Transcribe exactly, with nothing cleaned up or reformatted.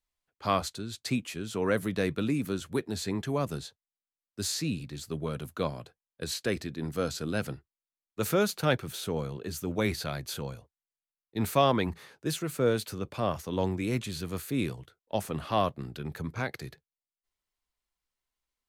pastors, teachers, or everyday believers witnessing to others. The seed is the Word of God, as stated in verse eleven. The first type of soil is the wayside soil. In farming, this refers to the path along the edges of a field, often hardened and compacted.